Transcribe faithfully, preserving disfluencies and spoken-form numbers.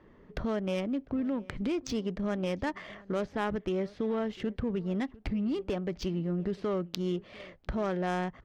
토네 니 꾸루 크레지기 토네다 로사브데 수와 슈투비나 튜니 템버지 용규소기 토라